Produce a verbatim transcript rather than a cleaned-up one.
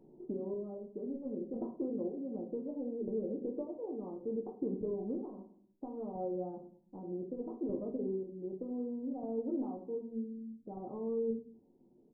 Nhiều kiểu như tôi nghĩ tôi bắt tôi ngủ, nhưng mà tôi có hay bị nghĩ tôi trốn ra ngoài, tôi đi bắt chuồn chuồn biết à. Xong rồi à, à, mẹ tôi bắt được thì mẹ tôi uh, quýnh đầu tôi, trời ơi.